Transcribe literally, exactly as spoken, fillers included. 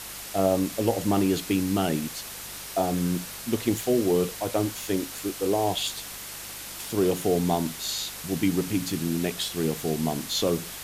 Um, a lot of money has been made. Um, looking forward, I don't think that the last three or four months will be repeated in the next three or four months. So